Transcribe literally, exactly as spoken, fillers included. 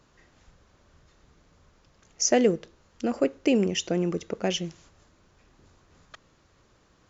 салют ну хоть ты мне что нибудь покажи